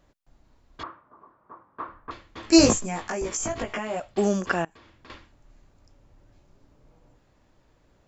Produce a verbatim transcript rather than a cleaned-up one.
песня а я вся такая умка